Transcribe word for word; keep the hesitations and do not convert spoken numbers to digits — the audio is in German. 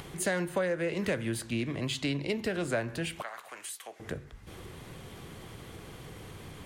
Polizei und Feuerwehr Interviews geben, entstehen interessante Sprachkonstrukte.